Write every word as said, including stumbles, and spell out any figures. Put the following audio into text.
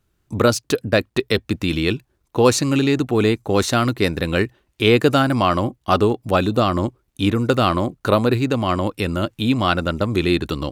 Breast duct epithelial കോശങ്ങളിലേതുപോലെ കോശാണുകേന്ദ്രങ്ങൾ ഏകതാനമാണോ അതോ വലുതാണോ ഇരുണ്ടതാണോ ക്രമരഹിതമാണോ എന്ന് ഈ മാനദണ്ഡം വിലയിരുത്തുന്നു.